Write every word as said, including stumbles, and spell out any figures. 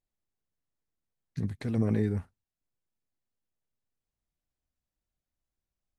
بيتكلم عن ايه ده؟